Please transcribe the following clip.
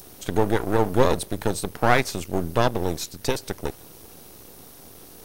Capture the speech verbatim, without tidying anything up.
to go get real goods because the prices were doubling statistically.